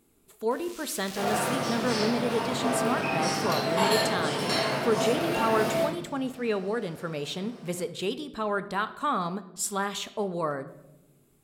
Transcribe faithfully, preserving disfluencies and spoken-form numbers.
forty percent on the Sleep Number limited edition smart bed for a limited time. For J D Power twenty twenty-three award information, visit j d power dot com slash award.